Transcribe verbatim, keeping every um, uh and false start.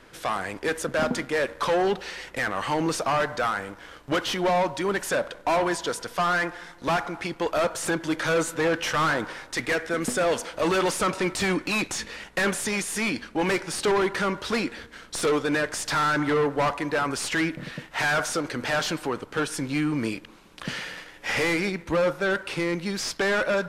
It's about to get cold and our homeless are dying. What you all do and accept, always justifying, locking people up simply cause they're trying to get themselves a little something to eat. M C C will make the story complete. So the next time you're walking down the street, have some compassion for the person you meet. Hey brother, can you spare a